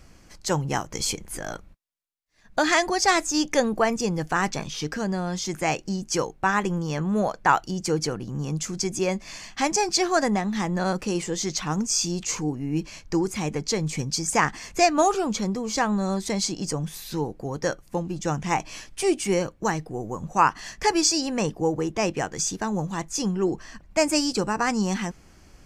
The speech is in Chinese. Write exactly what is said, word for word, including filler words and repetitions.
重要的选择。而韩国炸鸡更关键的发展时刻呢，是在一九八零年末到一九九零年初之间。韩战之后的南韩呢，可以说是长期处于独裁的政权之下，在某种程度上呢，算是一种锁国的封闭状态，拒绝外国文化，特别是以美国为代表的西方文化进入。但在一九八八年韩